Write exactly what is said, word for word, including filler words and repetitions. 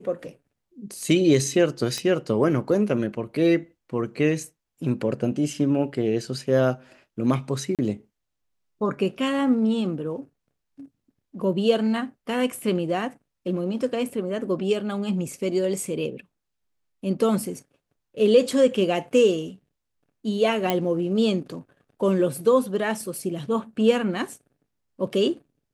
¿Por qué? Sí, es cierto, es cierto. Bueno, cuéntame, ¿por qué, por qué es importantísimo que eso sea lo más posible? Porque cada miembro gobierna, cada extremidad, el movimiento de cada extremidad gobierna un hemisferio del cerebro. Entonces, el hecho de que gatee y haga el movimiento con los dos brazos y las dos piernas, ¿ok?